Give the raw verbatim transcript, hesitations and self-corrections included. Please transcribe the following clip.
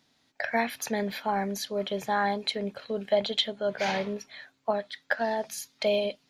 Craftsman Farms were designed to include vegetable gardens, orchards, dairy